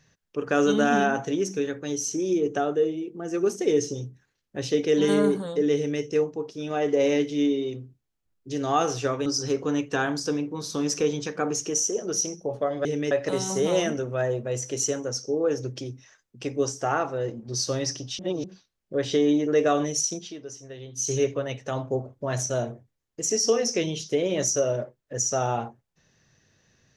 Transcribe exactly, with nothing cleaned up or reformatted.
por causa da Uhum. atriz que eu já conhecia e tal, daí, mas eu gostei, assim. Achei que ele, Aham. ele remeteu um pouquinho à ideia de, de nós, jovens, nos reconectarmos também com sonhos que a gente acaba esquecendo, assim, conforme vai, reme- vai Aham. crescendo, vai, vai esquecendo das coisas, do que, do que gostava, dos sonhos que tinha. Eu achei legal nesse sentido, assim, da gente se reconectar um pouco com essa, esses sonhos que a gente tem, essa, essa